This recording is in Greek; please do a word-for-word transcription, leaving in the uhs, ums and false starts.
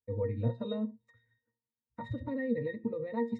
γορίλας, αλλά αυτός παρά είναι. Δηλαδή, πουλοβεράκι